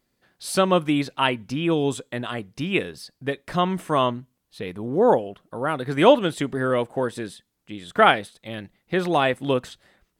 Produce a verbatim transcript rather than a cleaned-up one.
some of these ideals and ideas that come from, say, the world around it. Because the ultimate superhero, of course, is Jesus Christ, and his life looks